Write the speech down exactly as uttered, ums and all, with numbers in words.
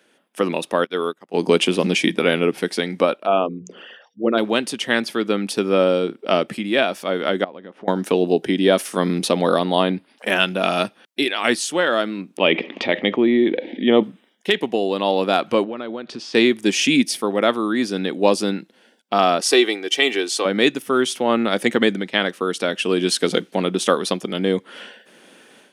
for the most part. There were a couple of glitches on the sheet that I ended up fixing, but um, when I went to transfer them to the uh, P D F, I, I got like a form fillable P D F from somewhere online, and uh, you know, I swear I'm like technically, you know, capable and all of that. But when I went to save the sheets, for whatever reason, it wasn't uh, saving the changes. So I made the first one. I think I made the mechanic first, actually, just because I wanted to start with something I knew.